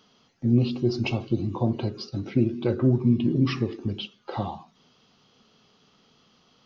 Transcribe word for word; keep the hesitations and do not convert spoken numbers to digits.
Im nichtwissenschaftlichen Kontext empfiehlt der Duden die Umschrift mit „K“.